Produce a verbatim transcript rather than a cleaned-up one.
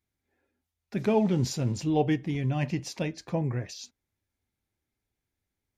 The Goldensons lobbied the United States Congress.